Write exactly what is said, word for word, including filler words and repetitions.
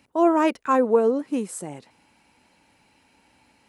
"All right, I will," he said.